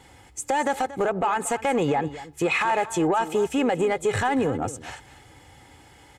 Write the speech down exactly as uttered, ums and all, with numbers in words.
استهدفت مربعا سكنيا في حارة وافي في مدينة خان يونس.